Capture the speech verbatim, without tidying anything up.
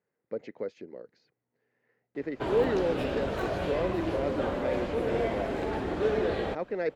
Bunch of question marks. If a four-year-old presents with strongly positive titers for their life, how can I